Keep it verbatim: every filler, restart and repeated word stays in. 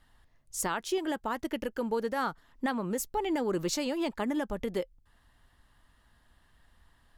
சாட்சியங்கள பாத்துக்கிட்டு இருக்கும்போது தான் நாம மிஸ் பண்ணின ஒரு விஷயம் என் கண்ணுல பட்டுது.